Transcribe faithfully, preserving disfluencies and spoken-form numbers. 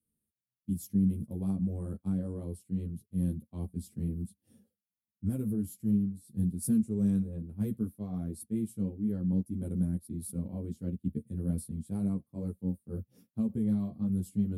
be streaming a lot more I R L streams and Office streams, Metaverse streams, and Decentraland and Hyperfi, Spatial. We are multi-meta maxis, so always try to keep it interesting. Shout out Colorful for helping out on the stream